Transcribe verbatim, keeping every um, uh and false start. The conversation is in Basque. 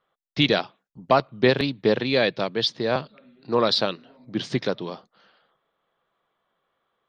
Tira, bat berri berria eta bestea, nola esan, birziklatua.